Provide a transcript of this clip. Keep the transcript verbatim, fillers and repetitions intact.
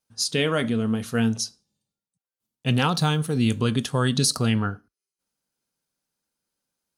Stay regular, my friends. And now time for the obligatory disclaimer.